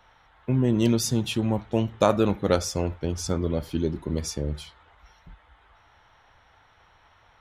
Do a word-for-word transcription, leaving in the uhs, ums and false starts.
Um menino sentiu uma pontada no coração pensando na filha do comerciante.